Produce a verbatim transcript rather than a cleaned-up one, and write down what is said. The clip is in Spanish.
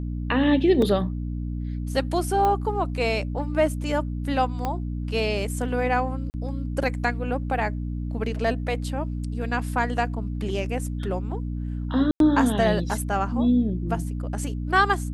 Ah, ¿qué se puso? Se puso como que un vestido plomo que solo era un, un rectángulo para cubrirle el pecho y una falda con pliegues plomo hasta, el- Ay, hasta abajo, sí. básico, así, nada más.